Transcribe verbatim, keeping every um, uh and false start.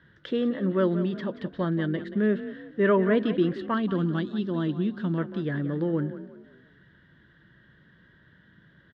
Kane and Will meet up to plan their next move. They're already being spied on by eagle-eyed newcomer D I Malone.